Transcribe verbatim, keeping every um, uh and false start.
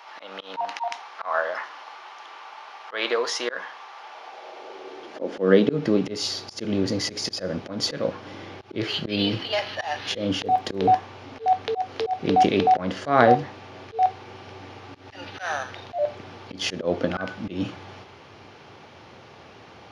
I mean our radios here. So for radio two, it is still using sixty-seven point zero. If we change it to eighty-eight point five, it should open up the